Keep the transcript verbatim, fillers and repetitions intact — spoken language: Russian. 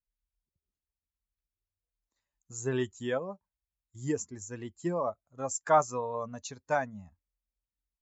Залетела? Если залетела, рассказывала начертание.